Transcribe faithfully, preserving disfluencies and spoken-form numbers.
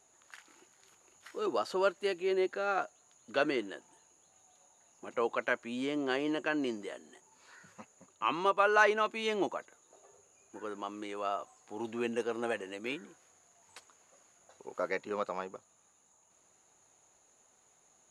ඔය වසවර්තිය කියන එක ගමේ නැද්ද? මට ඔකට පීයෙන් අයිනකන් නින්ද යන්නේ. අම්මා පල්ලා අයින්නවා පීයෙන් ඔකට. මොකද මම මේවා පුරුදු වෙන්න කරන වැඩ නෙමෙයිනේ. ඕක ගැටියම තමයි බා.